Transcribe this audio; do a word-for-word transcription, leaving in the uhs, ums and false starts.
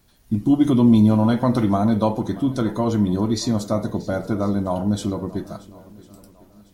Il pubblico dominio non è quanto rimane dopo che tutte le cose migliori siano state coperte dalle norme sulla proprietà.